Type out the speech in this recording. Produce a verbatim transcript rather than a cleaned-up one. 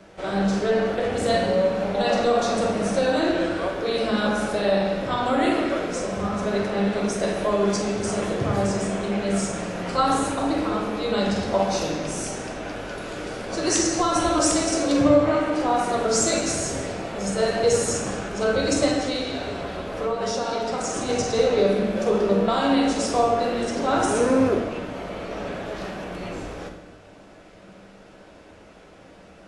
And to represent United Auctions up in Stirling, we have uh, Pam Murray. So Pam's very kindly going to step forward to present the prizes in this class on behalf of United Auctions. So this is class number six in the programme. Class number six is, uh, this is our biggest entry for all the shy classes here today. We have a total of nine entries forward in this class.